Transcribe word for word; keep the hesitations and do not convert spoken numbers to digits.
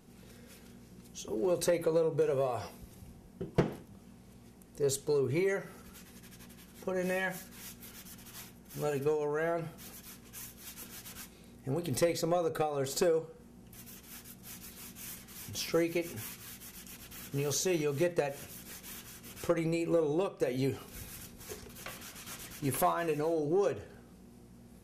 So we'll take a little bit of a, this blue here, put in there, let it go around. And we can take some other colors too and streak it, and you'll see you'll get that pretty neat little look that you you find in old wood.